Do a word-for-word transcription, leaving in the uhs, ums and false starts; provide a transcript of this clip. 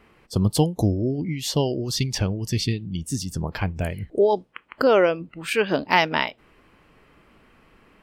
什么中古屋、预售屋、新成屋这些你自己怎么看待呢？我个人不是很爱买